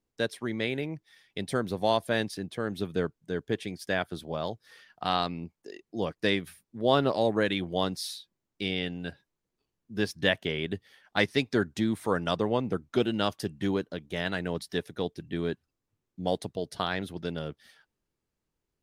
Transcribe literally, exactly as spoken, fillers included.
that's remaining in terms of offense, in terms of their, their pitching staff as well. Um, look, they've won already once in this decade. I think they're due for another one. They're good enough to do it again. I know it's difficult to do it multiple times within a